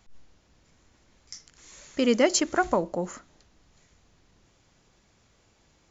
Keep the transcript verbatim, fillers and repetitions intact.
передачи про пауков